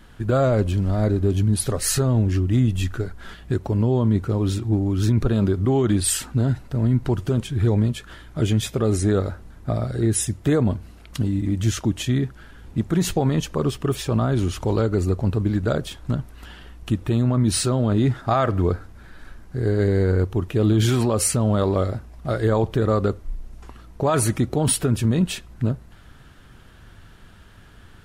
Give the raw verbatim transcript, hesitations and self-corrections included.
na área da administração jurídica, econômica, os, os empreendedores, né? Então é importante realmente a gente trazer a, a esse tema e discutir, e principalmente para os profissionais, os colegas da contabilidade, né? Que tem uma missão aí árdua, é, porque a legislação ela é alterada quase que constantemente, né?